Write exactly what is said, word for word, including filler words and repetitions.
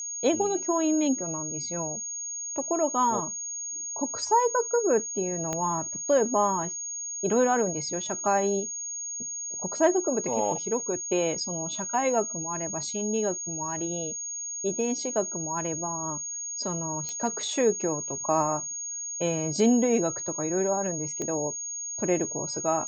英語の教員免許なんですよ。ところが、国際学部っていうのは、例えば、いろいろあるんですよ。社会、国際学部って結構広くて、その社会学もあれば、心理学もあり、遺伝子学もあれば、その比較宗教とか、えー、人類学とかいろいろあるんですけど、取れるコースが。